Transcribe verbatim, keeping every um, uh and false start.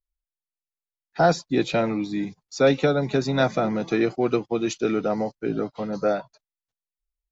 هست یه چند روزی. سعی کردم کسی نفهمه تا یه خورده خودش دل و دماغ پیدا کنه بعد